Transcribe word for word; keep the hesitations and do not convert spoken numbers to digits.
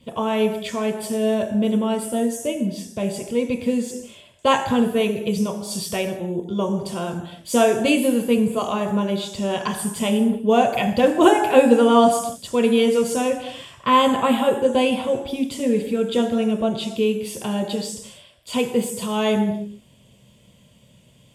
I've tried to minimise those things, basically, because that kind of thing is not sustainable long term. So these are the things that I've managed to ascertain work and don't work over the last twenty years or so. And I hope that they help you too. If you're juggling a bunch of gigs, uh, just take this time,